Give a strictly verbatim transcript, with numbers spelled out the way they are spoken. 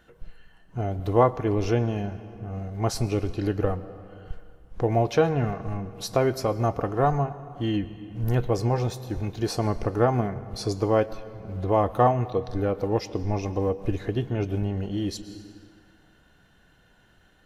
Два приложения мессенджера Telegram. По умолчанию ставится одна программа, и нет возможности внутри самой программы создавать два аккаунта для того, чтобы можно было переходить между ними и